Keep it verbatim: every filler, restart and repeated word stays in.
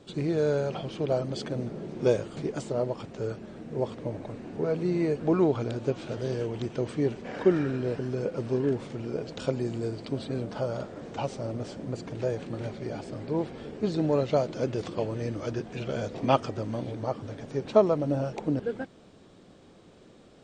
هي الحصول على مسكن لائق في أسرع وقت وقت ممكن، ولبلوغ الهدف هذا ولتوفير كل الظروف اللي تخلي التونسيين تحصل على مسكن لائق منها في أحسن ظروف، يلزم مراجعة عدة قوانين وعدة إجراءات معقدة معقدة كثير. إن شاء الله منها تكون